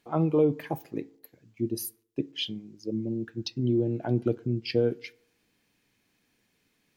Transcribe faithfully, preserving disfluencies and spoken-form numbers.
Anglo-Catholic jurisdictions among continuing Anglican Church